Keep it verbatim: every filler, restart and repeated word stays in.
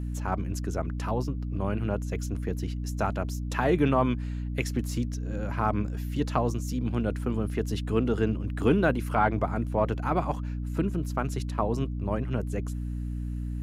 Es haben insgesamt eintausendneunhundertsechsundvierzig Startups teilgenommen. Explizit äh, haben viertausendsiebenhundertfünfundvierzig Gründerinnen und Gründer die Fragen beantwortet, aber auch fünfundzwanzigtausendneunhundertsechs